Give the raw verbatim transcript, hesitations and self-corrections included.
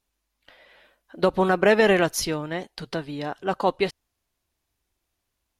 Dopo una breve relazione, tuttavia, la coppia